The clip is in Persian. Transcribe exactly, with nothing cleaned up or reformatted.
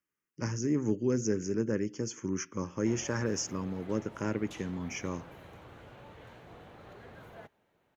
لحظه وقوع زلزله در یکی از فروشگاه‌های شهر اسلام‌آباد غرب کرمانشاه